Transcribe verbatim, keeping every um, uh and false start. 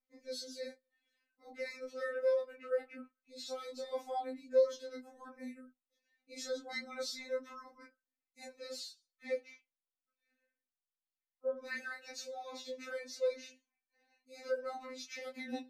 This is it. Okay, the player development director, he signs off on it, he goes to the coordinator. He says, we want to see an improvement in this pitch. From there, it gets lost in translation. Either nobody's checking it,